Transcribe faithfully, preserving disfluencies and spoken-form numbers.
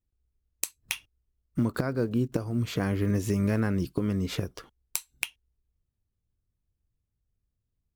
mukaaga gaitaho mushanju nizingana na ikumi n'eishatu.